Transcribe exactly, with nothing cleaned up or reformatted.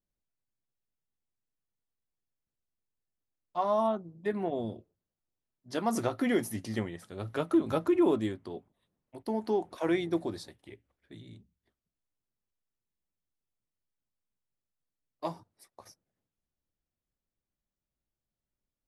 ああ、でも、じゃあまず学業について聞いてもいいですか？が学、学業で言うと、もともと軽いどこでしたっけ？軽い。あ、そっか。